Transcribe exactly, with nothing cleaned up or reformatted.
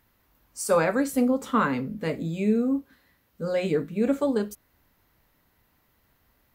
So every single time that you lay your beautiful lips